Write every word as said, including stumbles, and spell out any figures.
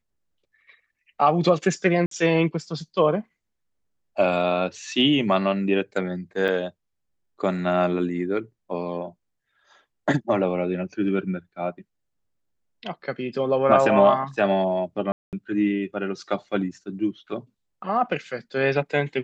Ha avuto altre esperienze in questo settore? Uh, sì, ma non direttamente con uh, la Lidl. Ho, ho lavorato in altri supermercati. Ho capito, Ma lavoravo stiamo, a... stiamo parlando sempre di fare lo scaffalista, giusto? Ah, perfetto, è esattamente